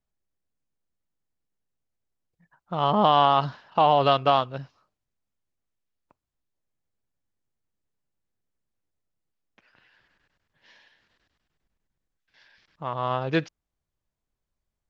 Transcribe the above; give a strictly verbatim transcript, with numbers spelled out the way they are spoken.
啊，浩浩荡荡的。啊，就